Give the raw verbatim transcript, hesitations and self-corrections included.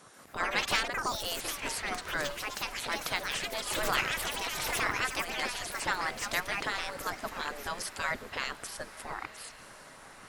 Your mechanical behaviors are improved. Retention is relaxed. Your happiness is challenged every time you look upon those garden paths and forests.